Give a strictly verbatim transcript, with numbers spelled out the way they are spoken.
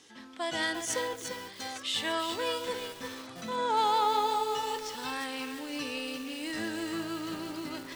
but answered, showing all time we knew